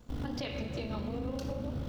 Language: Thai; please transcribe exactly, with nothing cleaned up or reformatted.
มันเจ็บจริงๆอ่ะมึง